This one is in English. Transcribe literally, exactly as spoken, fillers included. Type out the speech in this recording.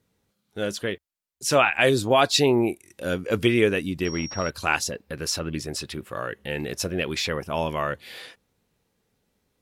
That's great. So I, I was watching a, a video that you did where you taught a class at, at the Sotheby's Institute for Art. And it's something that we share with all of our